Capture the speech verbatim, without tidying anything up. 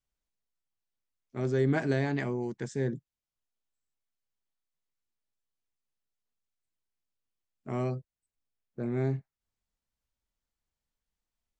اه زي مقلة يعني او تسالي. اه تمام.